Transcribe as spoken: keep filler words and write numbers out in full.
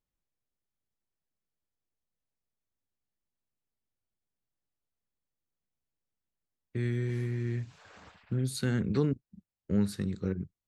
えー、温泉、どんな温泉に行かれる？